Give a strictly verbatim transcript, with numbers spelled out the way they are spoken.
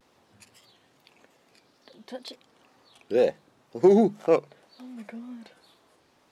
Don't touch it. Yeah. Oh my god.